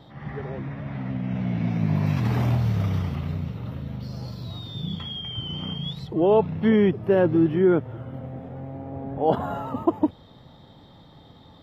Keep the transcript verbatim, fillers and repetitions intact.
Oh putain de Dieu. Oh.